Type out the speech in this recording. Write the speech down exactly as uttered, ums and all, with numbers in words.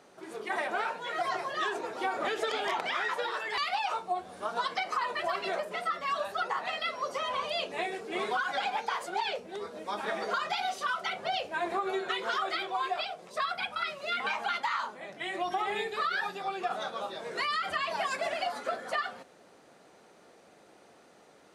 क्या है? आपके घर में जाके जिसके साथ है उसको धकेले, मुझे नहीं। How dare you touch me? How dare you shout at me? And how dare you shout at my me and my father? मैं आज आई थी ऑर्डर चुपचाप